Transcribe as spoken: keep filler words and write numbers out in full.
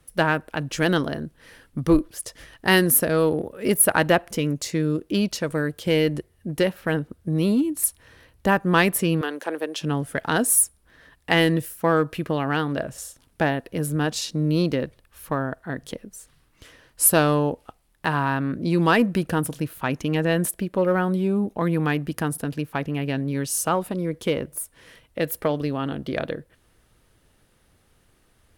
that adrenaline boost. And so it's adapting to each of our kids' different needs that might seem unconventional for us and for people around us, but is much needed for our kids. So um, you might be constantly fighting against people around you, or you might be constantly fighting against yourself and your kids. It's probably one or the other.